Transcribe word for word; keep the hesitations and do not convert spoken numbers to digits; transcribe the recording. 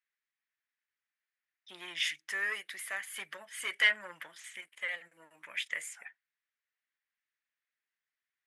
qui est juteux et tout ça. C'est bon, c'est tellement bon, c'est tellement bon, je t'assure.